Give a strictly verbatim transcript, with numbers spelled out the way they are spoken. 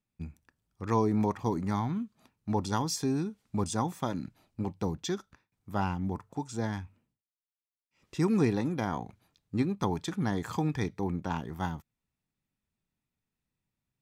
rồi một hội nhóm, một giáo xứ, một giáo phận, một tổ chức và một quốc gia. Thiếu người lãnh đạo, những tổ chức này không thể tồn tại và